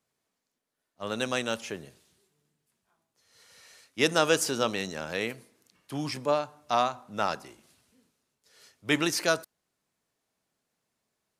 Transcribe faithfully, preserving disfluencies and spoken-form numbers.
Ale nemají nadšeně. Jedna věc se zaměňá, hej? Túžba a nádej. Biblická